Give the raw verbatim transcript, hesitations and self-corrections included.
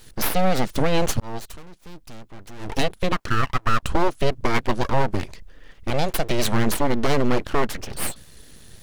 A series of three-inch holes twenty feet deep were drilled eight feet apart about twelve feet back of the O-bank, and into these were inserted dynamite cartridges.